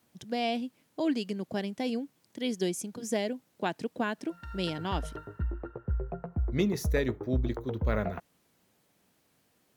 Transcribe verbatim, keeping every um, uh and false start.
ponto b r ou ligue no quarenta e um, três dois cinco zero, quatro quatro seis nove. Ministério Público do Paraná.